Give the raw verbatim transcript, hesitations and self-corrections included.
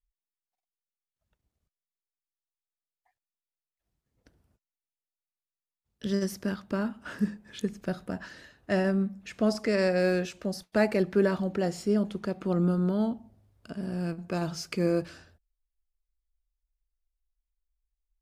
J'espère pas, j'espère pas. Euh, je pense que je pense pas qu'elle peut la remplacer, en tout cas pour le moment, euh, parce que